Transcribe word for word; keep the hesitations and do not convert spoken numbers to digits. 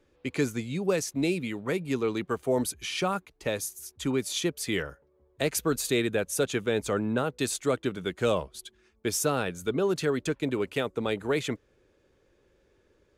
because the U S Navy regularly performs shock tests to its ships here. Experts stated that such events are not destructive to the coast. Besides, the military took into account the migration